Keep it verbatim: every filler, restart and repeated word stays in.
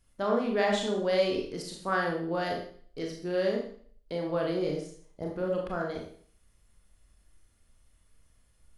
The only rational way is to find what is good and what is, and build upon it.